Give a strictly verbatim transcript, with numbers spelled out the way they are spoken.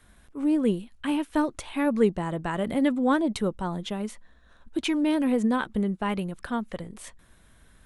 Really, I have felt terribly bad about it and have wanted to apologize, but your manner has not been inviting of confidence.